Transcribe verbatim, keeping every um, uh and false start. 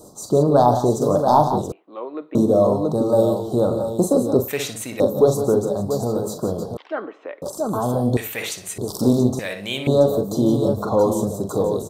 skin rashes or ashes, low libido, delayed healing. This is deficiency that whispers until it screams. Number six, iron deficiency, leading to anemia, fatigue, and cold sensitivity.